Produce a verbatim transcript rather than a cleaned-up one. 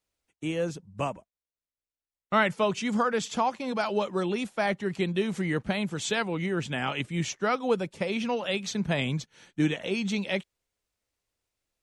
is Bubba. All right, folks, you've heard us talking about what Relief Factor can do for your pain for several years now. If you struggle with occasional aches and pains due to aging, ex-